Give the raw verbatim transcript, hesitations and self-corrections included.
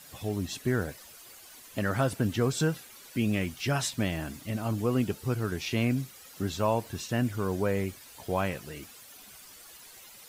the Holy Spirit. And her husband Joseph, being a just man and unwilling to put her to shame, resolved to send her away quietly.